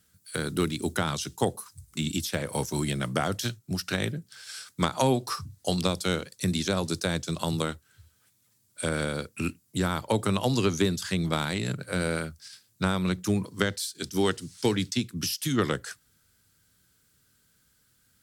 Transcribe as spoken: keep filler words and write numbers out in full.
uh, door die Occase kok, die iets zei over hoe je naar buiten moest treden. Maar ook omdat er in diezelfde tijd een ander, uh, ja, ook een andere wind ging waaien. Uh, namelijk toen werd het woord politiek bestuurlijk